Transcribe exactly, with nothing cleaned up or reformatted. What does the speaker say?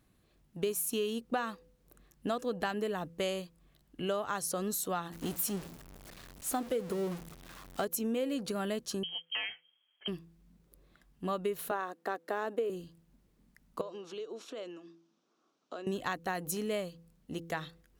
Besie kpa notre dame de la paix lors à son soir iti San Pedro otimeli jongle chin mobe fa kakabe ko mvle uflenu oni atadile lika